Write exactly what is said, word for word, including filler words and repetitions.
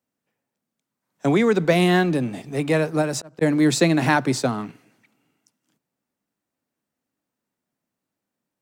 And we were the band, and they get it, let us up there, and we were singing a happy song.